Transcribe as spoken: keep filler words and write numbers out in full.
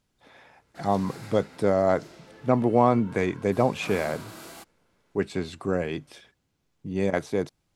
Um, but uh, number one, they they don't shed, which is great. Yeah, it's it's